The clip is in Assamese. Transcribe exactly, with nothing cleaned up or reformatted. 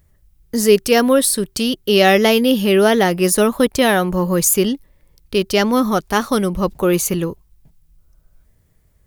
যেতিয়া মোৰ ছুটী এয়াৰলাইনে হেৰুওৱা লাগেজৰ সৈতে আৰম্ভ হৈছিল তেতিয়া মই হতাশ অনুভৱ কৰিছিলোঁ।